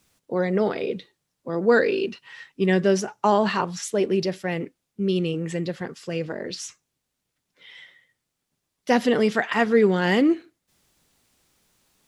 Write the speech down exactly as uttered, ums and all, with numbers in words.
or annoyed or worried. You know, those all have slightly different meanings and different flavors. Definitely for everyone,